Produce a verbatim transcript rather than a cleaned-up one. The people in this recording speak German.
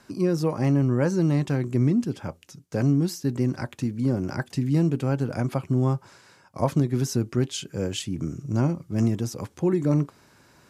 ihr so einen Resonator gemintet habt, dann müsst ihr den aktivieren. Aktivieren bedeutet einfach nur auf eine gewisse Bridge äh, schieben. Ne? Wenn ihr das auf Polygon